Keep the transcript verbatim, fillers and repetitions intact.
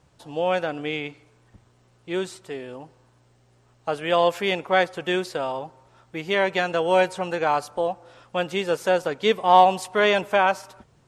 more than we used to, as we are all free in Christ to do so, we hear again the words from the gospel when Jesus says that give alms, pray and fast,